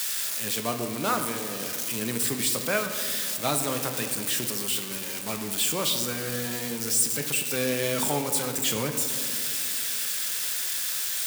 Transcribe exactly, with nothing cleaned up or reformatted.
שבלבול מונה, ועניינים התחילו להשתפר, ואז גם הייתה את ההתנגשות הזו של בלבול ושועה, שזה סיפק פשוט חומר מצוין לתקשורת.